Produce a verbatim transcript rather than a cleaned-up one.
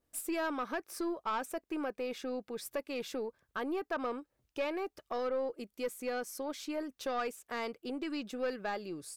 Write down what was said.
स्य महत्सु आसक्तिमतेषु पुस्तकेषु अन्यतमं केनेत् ऑरो इत्यस्य सोशियल् चॉइस् एण्ड् इण्डिविजुअल् वैल्यूस् ।